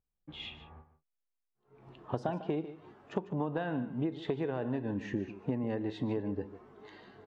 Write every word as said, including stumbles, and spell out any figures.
Hasankeyf çok modern bir şehir haline dönüşüyor yeni yerleşim yerinde.